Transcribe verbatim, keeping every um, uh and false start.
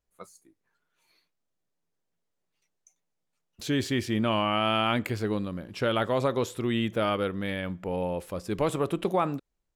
fastidio. Sì, sì, sì, no, anche secondo me. Cioè la cosa costruita per me è un po' fastidiosa. Poi soprattutto quando